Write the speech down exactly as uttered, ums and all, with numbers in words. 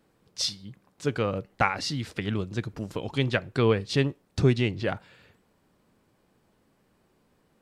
集这个打戏肥伦这个部分，我跟你讲，各位先推荐一下。